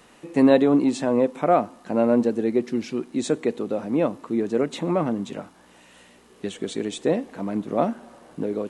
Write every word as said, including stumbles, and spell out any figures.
데나리온 이상에 팔아 가난한 자들에게 줄 수 있었겠도다 하며 그 여자를 책망하는지라. 예수께서 이르시되 가만두라. 너희가